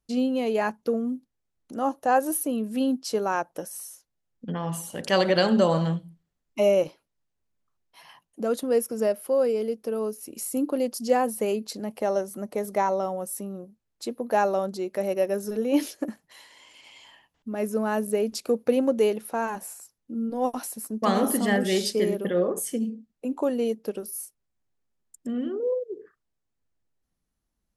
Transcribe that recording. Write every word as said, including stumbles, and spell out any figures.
sardinha e atum. Nó, traz assim, vinte latas. Nossa, aquela grandona. É. Da última vez que o Zé foi, ele trouxe cinco litros de azeite naquelas, naqueles galão assim, tipo galão de carregar gasolina, mas um azeite que o primo dele faz. Nossa, você não tem Quanto de noção do azeite que ele cheiro. trouxe? Cinco litros. Hum,